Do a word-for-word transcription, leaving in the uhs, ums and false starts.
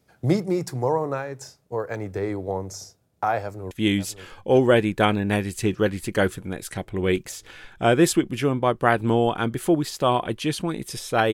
Meet me tomorrow night or any day you want. I have no reviews already done and edited, ready to go for the next couple of weeks. Uh, this week we're joined by Brad Moore, and before we start, I just wanted to say